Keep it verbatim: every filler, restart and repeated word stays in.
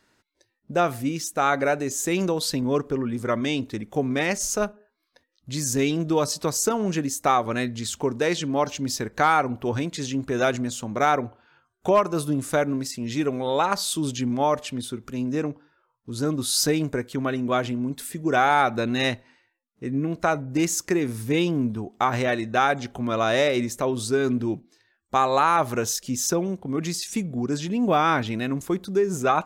Davi está agradecendo ao Senhor pelo livramento. Ele começa dizendo a situação onde ele estava, né? Ele diz, cordéis de morte me cercaram, torrentes de impiedade me assombraram, cordas do inferno me cingiram, laços de morte me surpreenderam, usando sempre aqui uma linguagem muito figurada, né? Ele não está descrevendo a realidade como ela é, ele está usando palavras que são, como eu disse, figuras de linguagem, né? Não foi tudo exato